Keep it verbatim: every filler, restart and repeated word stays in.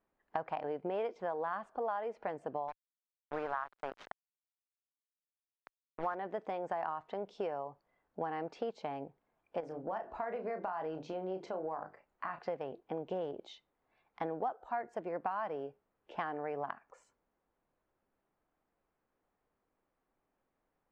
Okay, we've made it to the last Pilates principle, relaxation. One of the things I often cue when I'm teaching is what part of your body do you need to work, activate, engage, and what parts of your body can relax.